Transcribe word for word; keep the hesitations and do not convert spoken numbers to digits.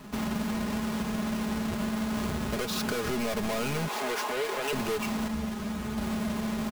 Расскажи нормальный смешной анекдот.